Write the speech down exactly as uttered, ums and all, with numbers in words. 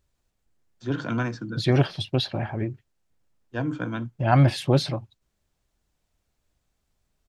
زيورخ المانيا صدق. زيورخ في سويسرا يا حبيبي. يا عم في المانيا. يا عم في سويسرا.